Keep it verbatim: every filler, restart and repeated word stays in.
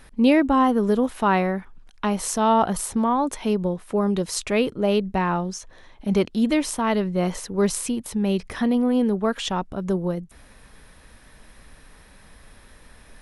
Nearby the little fire, I saw a small table formed of straight-laid boughs, and at either side of this were seats made cunningly in the workshop of the wood.